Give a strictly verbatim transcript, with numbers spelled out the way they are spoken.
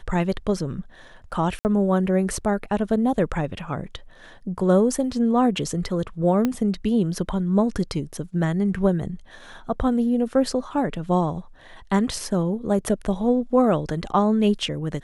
private bosom, caught from a wandering spark out of another private heart, glows and enlarges until it warms and beams upon multitudes of men and women, upon the universal heart of all, and so lights up the whole world and all nature with its